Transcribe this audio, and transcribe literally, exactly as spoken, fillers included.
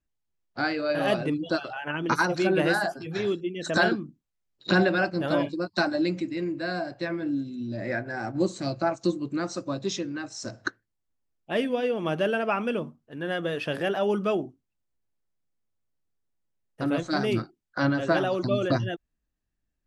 ايوه ايوه اقدم انت. بقى، انا عامل السي عارف، في، خلي جهزت بالك، السي في والدنيا خلي تمام. خلي بالك انت لو تمام. ظبطت على لينكد ان ده تعمل، يعني بص هتعرف تظبط نفسك وهتشيل نفسك. ايوه ايوه، ما ده اللي انا بعمله، ان انا بقى شغال اول باول. انت انا فاهمني؟ فاهمك انا شغال فاهمك اول انا باول ان فاهم. انا